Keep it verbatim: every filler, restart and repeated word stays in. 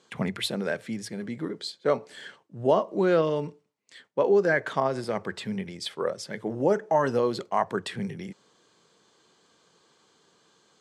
twenty percent of that feed is going to be groups. So what will, what will that cause as opportunities for us? Like, what are those opportunities?